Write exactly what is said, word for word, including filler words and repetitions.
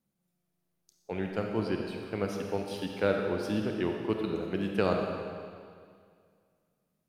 On eût imposé la suprématie pontificale aux îles et aux côtes de la Méditerranée.